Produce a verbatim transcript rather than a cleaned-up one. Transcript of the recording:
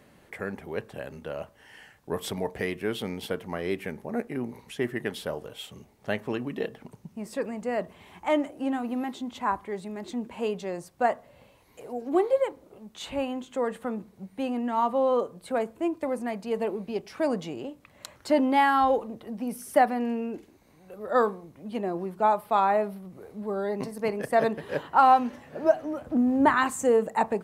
turned to it and uh, wrote some more pages and said to my agent, why don't you see if you can sell this? And thankfully we did. You certainly did. And you know, you mentioned chapters, you mentioned pages, but when did it change, George, from being a novel to, I think there was an idea that it would be a trilogy, to now these seven, or you know, we've got five, we're anticipating seven, um, massive epic